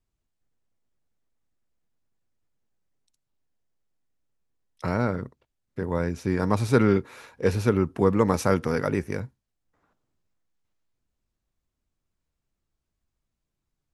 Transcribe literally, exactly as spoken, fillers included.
Ah, qué guay, sí. Además es el, ese es el pueblo más alto de Galicia.